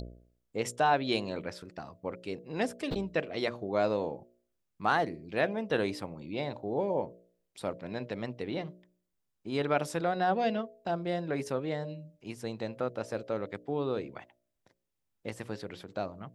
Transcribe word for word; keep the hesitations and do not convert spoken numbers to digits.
está bien el resultado, porque no es que el Inter haya jugado mal, realmente lo hizo muy bien, jugó sorprendentemente bien. Y el Barcelona, bueno, también lo hizo bien, hizo, intentó hacer todo lo que pudo y bueno, ese fue su resultado, ¿no?